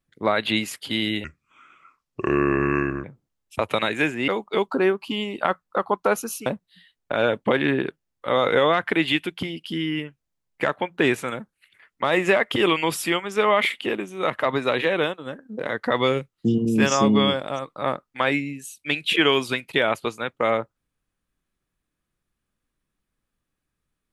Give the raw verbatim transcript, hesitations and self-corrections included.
Lá diz que é, Satanás existe. Eu, eu creio que a- acontece sim, né? É, pode, eu eu acredito que, que, que aconteça, né? Mas é aquilo, nos filmes eu acho que eles acabam exagerando, né? Acaba Sim, sendo algo sim. a- a- mais mentiroso, entre aspas, né? Pra,